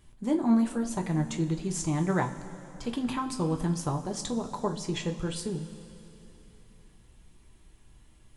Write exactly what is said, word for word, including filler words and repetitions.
Then only for a second or two did he stand erect, taking counsel with himself as to what course he should pursue.